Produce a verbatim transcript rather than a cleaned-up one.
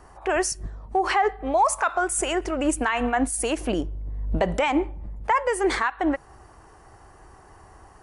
doctors who help most couples sail through these nine months safely. But then, that doesn't happen with